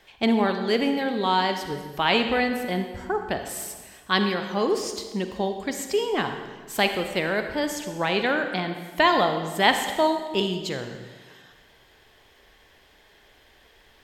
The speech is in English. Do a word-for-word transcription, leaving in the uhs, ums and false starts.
and who are living their lives with vibrance and purpose. I'm your host, Nicole Christina, psychotherapist, writer, and fellow Zestful Ager.